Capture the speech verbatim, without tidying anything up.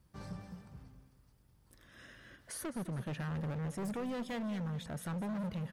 صداتون بخیر شنوندگان عزیز، رویا کریمی من هستم با مهمترین